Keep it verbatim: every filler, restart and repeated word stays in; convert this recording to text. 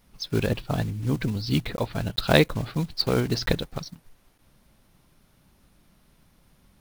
Jetzt würde etwa eine Minute Musik auf eine drei Komma fünf Zoll Diskette passen.